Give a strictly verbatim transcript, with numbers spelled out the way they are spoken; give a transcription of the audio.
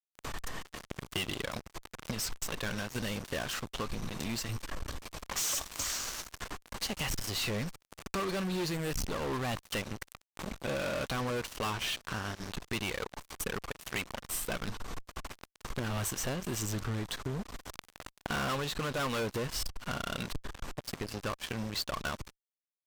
video. Yes, because I don't know the name of the actual plugin we're using. Which I guess is a shame. But we're going to be using this little red thing. Uh, download Flash and Video zero point three point seven. Now, as it says, this is a great tool. And uh, we're just going to download this, and once it gives adoption, we start now.